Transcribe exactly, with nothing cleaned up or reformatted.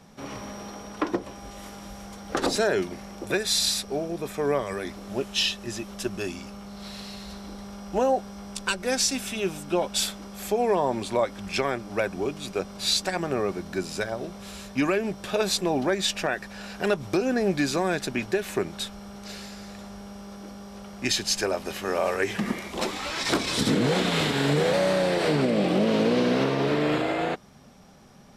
So, this or the Ferrari, which is it to be? Well, I guess if you've got forearms like giant redwoods, the stamina of a gazelle, your own personal racetrack, and a burning desire to be different, you should still have the Ferrari.